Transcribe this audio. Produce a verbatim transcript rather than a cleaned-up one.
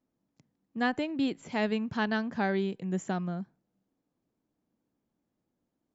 nothing beats having Panang Curry in the summer